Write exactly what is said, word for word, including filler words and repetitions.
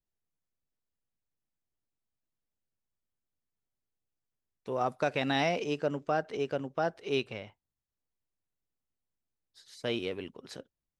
तो आपका कहना है एक अनुपात एक अनुपात एक है। सही है बिल्कुल सर।